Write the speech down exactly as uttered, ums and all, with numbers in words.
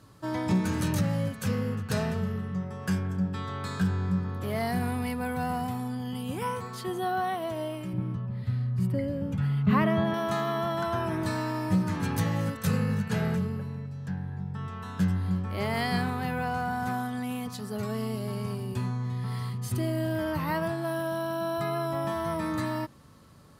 Yeah, we were on the edges away, still had a long, long way to go. Yeah, we were on the edges away, still have a long